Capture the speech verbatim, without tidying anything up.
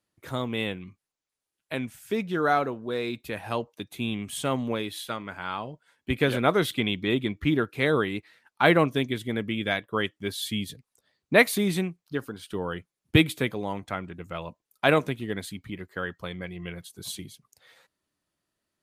come in and figure out a way to help the team some way, somehow, because yep. another skinny big and Peter Carey, I don't think is going to be that great this season. Next season, different story. Bigs take a long time to develop. I don't think you're going to see Peter Carey play many minutes this season.